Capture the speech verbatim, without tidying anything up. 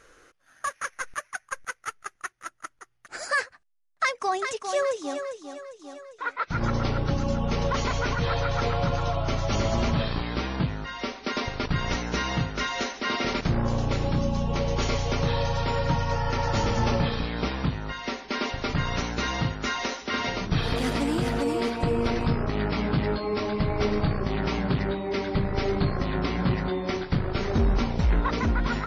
I'm going to I'm kill, going you. to kill you.